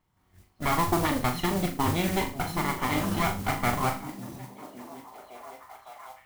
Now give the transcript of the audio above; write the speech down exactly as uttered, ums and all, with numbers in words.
La documentación disponible hace referencia a Tarlac.